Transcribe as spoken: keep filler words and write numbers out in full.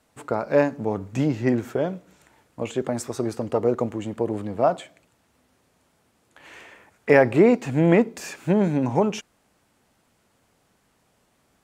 E, bo die Hilfe. Możecie Państwo sobie z tą tabelką później porównywać. Er geht mit hmm, Hund